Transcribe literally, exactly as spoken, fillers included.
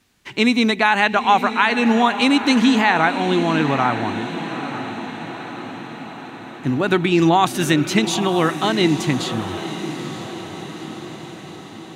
Anything that God had to offer, I didn't want anything he had. I only wanted what I wanted. And whether being lost is intentional or unintentional,